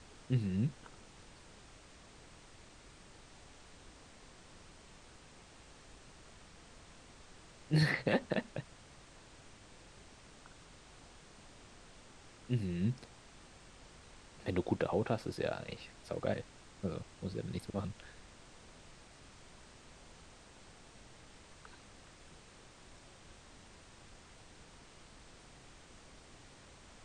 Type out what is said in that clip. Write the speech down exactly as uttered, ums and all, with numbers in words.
Mhm. Mhm. Wenn du gute Haut hast, ist ja eigentlich saugeil. Also, muss ja nichts machen.